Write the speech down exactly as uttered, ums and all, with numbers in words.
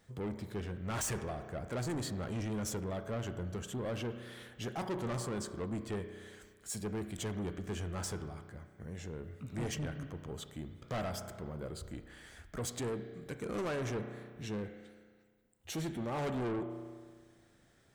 politike, že na sedláka. A teraz nemyslím na inžiniera sedláka, že tento štýl, ale že, že ako to na Slovensku robíte, sa ťa nejaký Čech bude pýtať, že na sedláka. Že viešňak po polsky, parast po maďarsky. Proste také normálne, že, že čo si tu náhodil,